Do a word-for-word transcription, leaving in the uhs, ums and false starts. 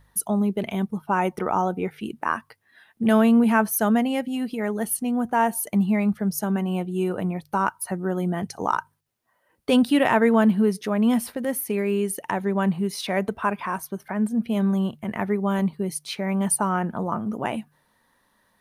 has only been amplified through all of your feedback. Knowing we have so many of you here listening with us and hearing from so many of you and your thoughts have really meant a lot. Thank you to everyone who is joining us for this series, everyone who's shared the podcast with friends and family, and everyone who is cheering us on along the way.